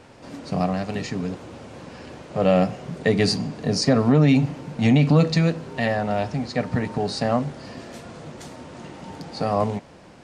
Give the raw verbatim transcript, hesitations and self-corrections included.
So I don't have an issue with it. But uh, it gives, it's got a really unique look to it, and uh, I think it's got a pretty cool sound. So I'm